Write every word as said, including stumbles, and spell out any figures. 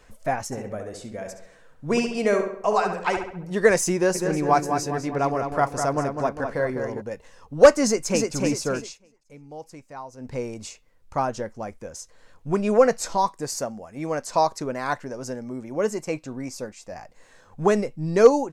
fascinated by this, you guys. We, you know, a lot. I, you're going to see this when you watch this interview, but I want to preface, I want to like prepare you a little bit. What does it take to research a multi-thousand page project like this? When you want to talk to someone, you want to talk to an actor that was in a movie, what does it take to research that? When no